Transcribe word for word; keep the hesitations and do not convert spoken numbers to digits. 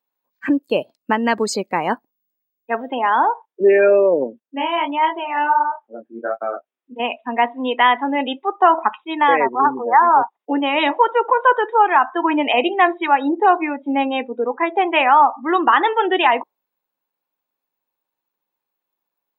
함께 만나보실까요? 여보세요? 안녕하세요. 네, 안녕하세요. 반갑습니다. 네, 반갑습니다. 저는 리포터 곽신아라고 네, 하고요. 오늘 호주 콘서트 투어를 앞두고 있는 에릭남 씨와 인터뷰 진행해 보도록 할 텐데요. 물론 많은 분들이 알고